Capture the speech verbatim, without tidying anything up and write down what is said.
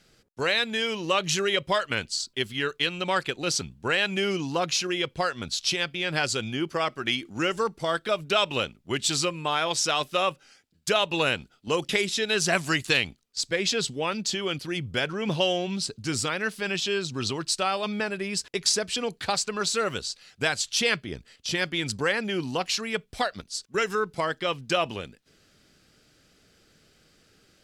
Brand new luxury apartments. If you're in the market, listen. Brand new luxury apartments. Champion has a new property, River Park of Dublin, which is a mile south of Dublin. Location is everything. Spacious one, two, and three bedroom homes, designer finishes, resort-style amenities, exceptional customer service. That's Champion. Champion's brand new luxury apartments, River Park of Dublin.